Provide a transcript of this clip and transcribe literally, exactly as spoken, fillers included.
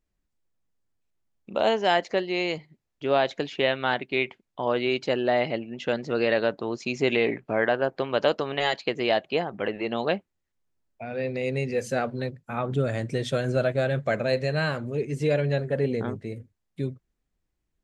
बस आजकल ये जो आजकल शेयर मार्केट और ये चल रहा है हेल्थ इंश्योरेंस वगैरह का, तो उसी से रिलेटेड पढ़ रहा था। तुम बताओ, तुमने आज कैसे याद किया? बड़े दिन हो गए। अरे नहीं नहीं, जैसे आपने आप जो हेल्थ इंश्योरेंस वगैरह के बारे में पढ़ रहे थे ना, मुझे इसी बारे में जानकारी लेनी हाँ। थी। क्यों?